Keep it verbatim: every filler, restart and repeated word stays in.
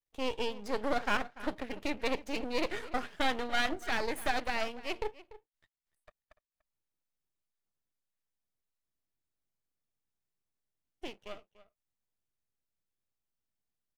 कि एक जगह हाथ पकड़ के बैठेंगे और हनुमान चालीसा गाएंगे। ठीक है।